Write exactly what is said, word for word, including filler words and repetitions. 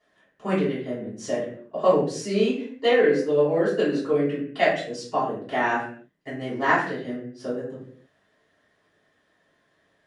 pointed at him and said, "Oh, see, there is the horse that is going to catch the spotted calf." And they laughed at him so that the